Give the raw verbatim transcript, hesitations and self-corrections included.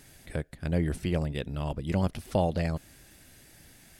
Cook. I know you're feeling it and all, but you don't have to fall down.